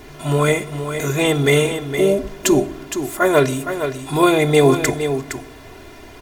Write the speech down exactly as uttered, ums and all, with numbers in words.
moi remets ou tout. Finally, moi remets ou tout.